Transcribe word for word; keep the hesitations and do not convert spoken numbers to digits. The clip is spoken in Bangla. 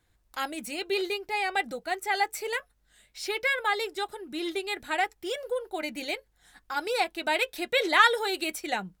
আমি যে বিল্ডিংটায় আমার দোকান চালাচ্ছিলাম সেটার মালিক যখন বিল্ডিংয়ের ভাড়া তিনগুণ করে দিলেন, আমি একেবারে ক্ষেপে লাল হয়ে গেছিলাম।